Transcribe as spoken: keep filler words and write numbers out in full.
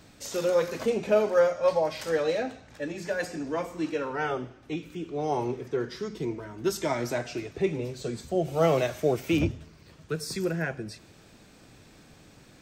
So they're like the king cobra of Australia, and these guys can roughly get around eight feet long if they're a true king brown. This guy is actually a pygmy, so he's full grown at four feet. Let's see what happens.